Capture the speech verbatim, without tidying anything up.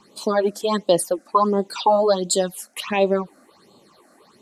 Florida campus of Palmer College of Chiro